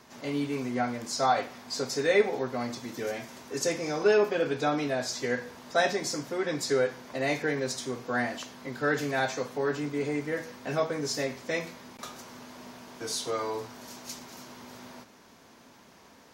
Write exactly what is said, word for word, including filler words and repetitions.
and eating the young inside. So today what we're going to be doing is taking a little bit of a dummy nest here, planting some food into it, and anchoring this to a branch, encouraging natural foraging behavior and helping the snake think. This will